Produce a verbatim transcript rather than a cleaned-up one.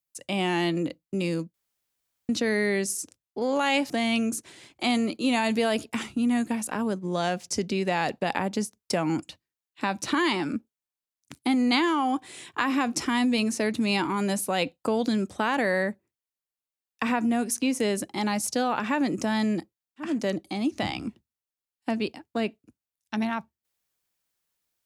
and new ventures, life things. And, you know, I'd be like, you know, guys, I would love to do that, but I just don't have time. And now I have time being served to me on this like golden platter. I have no excuses, and I still, I haven't done, I haven't done anything. Have you, like, I mean, I